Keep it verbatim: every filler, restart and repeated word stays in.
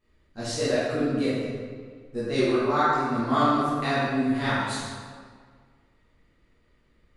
I said I couldn't get them, that they were locked in the Monmouth Avenue house.